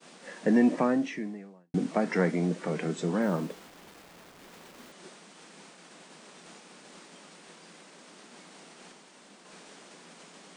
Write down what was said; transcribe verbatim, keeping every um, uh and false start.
and then fine-tune the alignment by dragging the photos around.